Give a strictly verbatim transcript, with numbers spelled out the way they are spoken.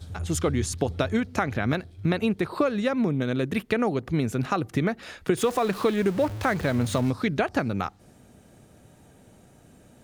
så ska du ju spotta ut tandkrämen, men inte skölja munnen eller dricka något på minst en halvtimme, för i så fall sköljer du bort tandkrämen som skyddar tänderna.